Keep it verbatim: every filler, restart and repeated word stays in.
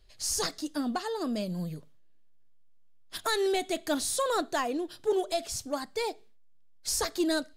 ça qui en bas en main nous yo. On mette quand son en taille nous pour nous exploiter ça qui nan